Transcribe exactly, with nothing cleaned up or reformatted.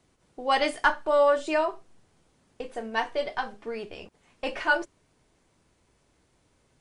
What is apoggio? It's a method of breathing. It comes